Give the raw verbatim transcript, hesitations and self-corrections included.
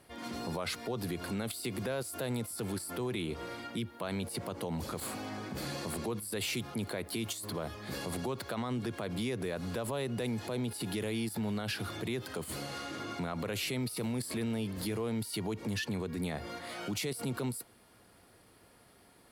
Ваш подвиг навсегда останется в истории и памяти потомков. В год защитника Отечества, в год команды Победы, отдавая дань памяти героизму наших предков, мы обращаемся мысленно и к героям сегодняшнего дня, участникам